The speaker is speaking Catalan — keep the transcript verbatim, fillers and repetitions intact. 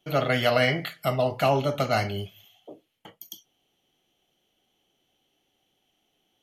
de reialenc amb alcalde pedani.